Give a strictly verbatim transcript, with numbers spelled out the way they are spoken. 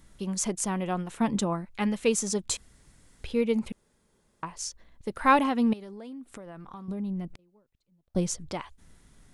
had sounded on the front door, and the faces of two peered in through the glass, the crowd having made a lane for them on learning that they worked in the place of death.